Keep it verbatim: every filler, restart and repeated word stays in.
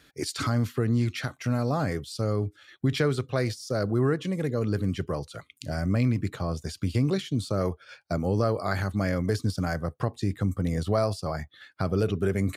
it's time for a new chapter in our lives. So we chose a place. Uh, we were originally going to go live in Gibraltar, uh, mainly because they speak English. And so um, although I have my own business and I have a property company as well, so I have a little bit of income